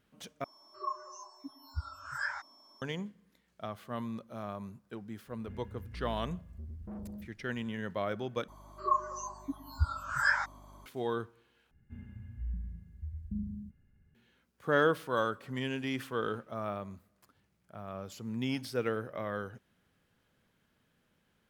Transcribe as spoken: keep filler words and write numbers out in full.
Uh, morning uh, from um, it will be from the book of John, if you're turning in your Bible, but for prayer for our community, for um, uh, some needs that are, are